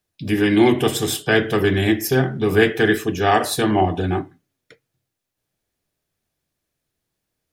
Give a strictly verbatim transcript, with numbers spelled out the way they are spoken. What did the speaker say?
Divenuto sospetto a Venezia, dovette rifugiarsi a Modena.